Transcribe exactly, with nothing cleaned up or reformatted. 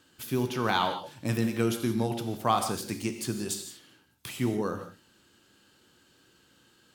filter out, and then it goes through multiple processes to get to this pure